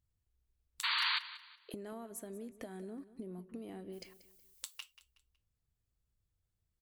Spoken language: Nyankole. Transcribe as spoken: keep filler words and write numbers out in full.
ina wabuzamu itaano ni makumi abiri.